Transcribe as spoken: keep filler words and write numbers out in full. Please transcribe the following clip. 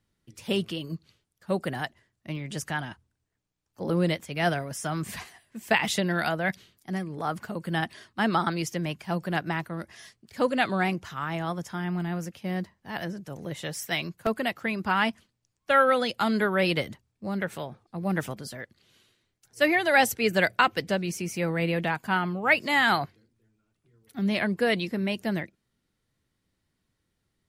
taking coconut and you're just kind of gluing it together with some f- fashion or other. And I love coconut. My mom used to make coconut macar- coconut meringue pie all the time when I was a kid. That is a delicious thing. Coconut cream pie, thoroughly underrated. Wonderful. A wonderful dessert. So here are the recipes that are up at W C C O radio dot com right now. And they are good. You can make them. They're